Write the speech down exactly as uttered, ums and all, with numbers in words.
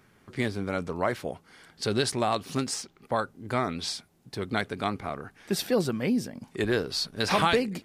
Europeans invented the rifle. So this allowed flint spark guns to ignite the gunpowder. This feels amazing. It is. It's How high, big